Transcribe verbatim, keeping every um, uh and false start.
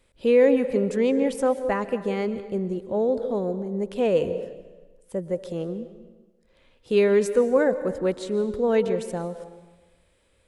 "Here you can dream yourself back again in the old home in the cave," said the king. "Here is the work with which you employed yourself.